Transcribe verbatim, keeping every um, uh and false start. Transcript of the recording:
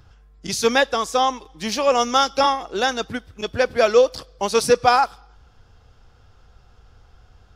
Ils se mettent ensemble. Du jour au lendemain, quand l'un ne, plus, ne plaît plus à l'autre, on se sépare.